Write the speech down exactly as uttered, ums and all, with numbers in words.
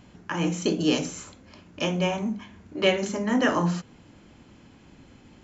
I said yes, and then there is another offer